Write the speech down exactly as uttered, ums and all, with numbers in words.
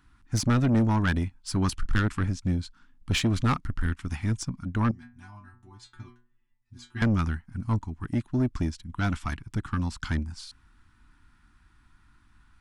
His mother knew already, so was prepared for his news, but she was not prepared for the handsome adornment now on her boy's coat. His grandmother and uncle were equally pleased and gratified at the colonel's kindness.